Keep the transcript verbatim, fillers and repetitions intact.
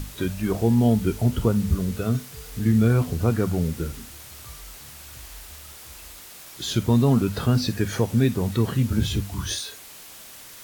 Du roman de Antoine Blondin, L'humeur vagabonde. Cependant le train s'était formé dans d'horribles secousses.